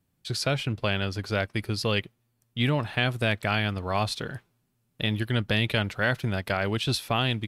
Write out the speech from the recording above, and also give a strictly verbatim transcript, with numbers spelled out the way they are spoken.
succession plan is exactly, because like you don't have that guy on the roster and you're going to bank on drafting that guy, which is fine